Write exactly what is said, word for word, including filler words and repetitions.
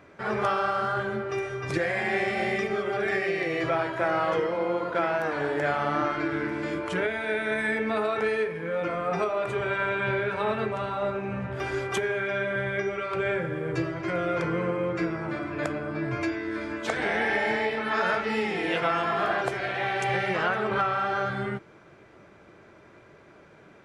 जय गुरुदेव करो कल्याण। जय महावीर जय हनुमान जय गुरुदेव करो कल्याण। जय महावीर जय हनुमान।